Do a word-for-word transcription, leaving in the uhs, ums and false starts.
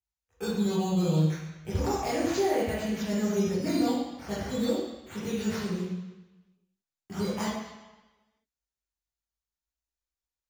Ignorant. Et pourtant, elle aussi avait passé une semaine horrible. Mais non, sa prénom, c'était Grisoli. J'ai hâte